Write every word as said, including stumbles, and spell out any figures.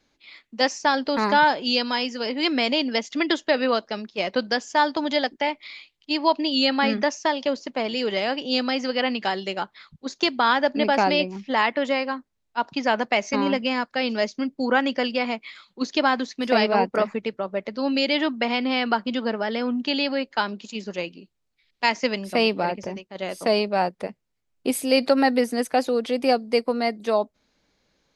दस साल तो उसका हाँ। ईएमआईज, क्योंकि मैंने इन्वेस्टमेंट उस पर अभी बहुत कम किया है, तो दस साल तो मुझे लगता है कि वो अपनी ईएमआई, हम्म। दस साल के उससे पहले ही हो जाएगा कि ईएमआईज वगैरह निकाल देगा। उसके बाद अपने पास में निकाल एक लेगा। फ्लैट हो जाएगा। आपकी ज्यादा पैसे नहीं हाँ। लगे हैं, आपका इन्वेस्टमेंट पूरा निकल गया है। उसके बाद उसमें जो सही आएगा वो बात है। प्रॉफिट ही प्रॉफिट है। तो वो मेरे जो बहन है, बाकी जो घर वाले हैं, उनके लिए वो एक काम की चीज हो जाएगी, पैसिव इनकम सही एक तरीके बात से है। देखा जाए तो। सही बात है। इसलिए तो मैं बिजनेस का सोच रही थी। अब देखो मैं जॉब